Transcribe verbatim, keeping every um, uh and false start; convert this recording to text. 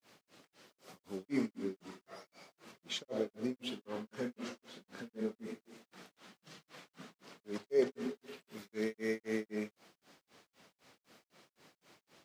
הורים, אישה וילדים שברמכם, שלכם מלווים.